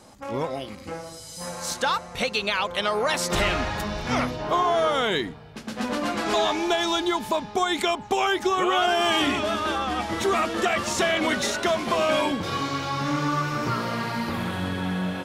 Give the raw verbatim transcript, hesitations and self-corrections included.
Stop pigging out and arrest him! Hey! I'm nailing you for burger burglary! Drop that sandwich, scumbo!